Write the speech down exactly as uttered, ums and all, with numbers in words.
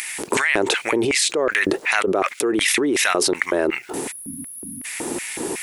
Grant, when he started, had about thirty-three thousand men.